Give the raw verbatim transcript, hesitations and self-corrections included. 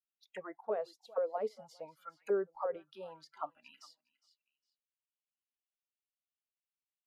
to requests for licensing from third-party games companies.